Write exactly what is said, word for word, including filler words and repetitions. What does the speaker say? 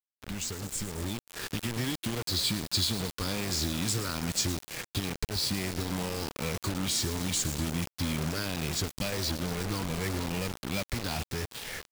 più sanzioni, e che addirittura ci, ci sono paesi islamici che presiedono eh, commissioni su diritti umani, cioè paesi dove le donne vengono lapidate